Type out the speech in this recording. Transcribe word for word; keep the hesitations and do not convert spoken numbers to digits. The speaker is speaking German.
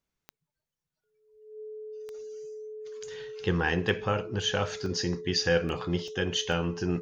Gemeindepartnerschaften sind bisher noch nicht entstanden.